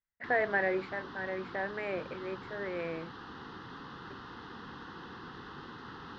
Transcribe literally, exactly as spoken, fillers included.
deja de maravillar, maravillarme el hecho de